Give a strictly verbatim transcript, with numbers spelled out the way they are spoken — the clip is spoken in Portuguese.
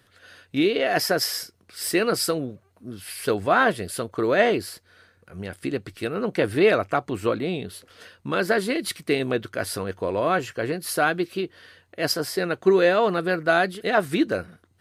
E essas cenas são selvagens, são cruéis. A minha filha pequena não quer ver, ela tapa os olhinhos. Mas a gente que tem uma educação ecológica, a gente sabe que essa cena cruel, na verdade, é a vida.